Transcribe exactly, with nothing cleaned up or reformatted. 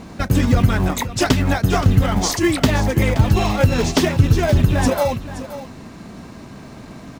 To your manner, chatting that dumb grammar. Street navigator, bottomless, check your journey planner.